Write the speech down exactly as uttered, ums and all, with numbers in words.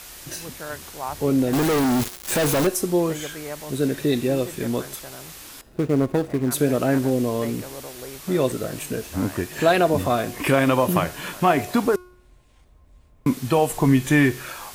which are glossy. Und äh, nur Fest an Litzeburg, wir sind eine kleine Jahre für Mod. Wir können noch gucken, zweihundert Einwohner und wie aussieht ein Schnitt. Okay. Klein aber fein. Klein aber fein. Mike, du bist im Dorfkomitee